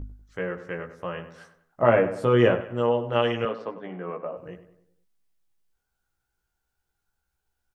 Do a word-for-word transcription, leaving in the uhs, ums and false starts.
Fair, fair, fine. All right, so yeah, no, now you know something new about me.